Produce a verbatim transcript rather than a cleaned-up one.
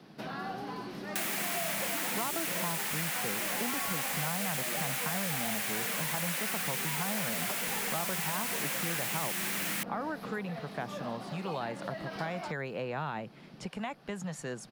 Robert's past research indicates nine out of ten hiring managers are having difficulty hiring. Robert Half is here to help. Our recruiting professionals utilize our proprietary A I to connect businesses